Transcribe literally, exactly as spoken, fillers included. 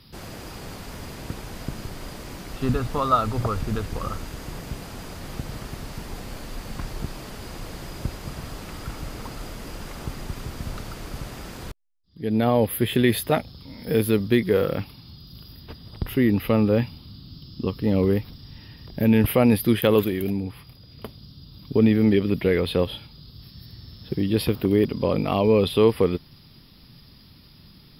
Shaded spot lah, go for a shaded spot lah. You're now officially stuck. There's a big uh, tree in front there, blocking our way. And in front is too shallow to even move. Won't even be able to drag ourselves. So we just have to wait about an hour or so for the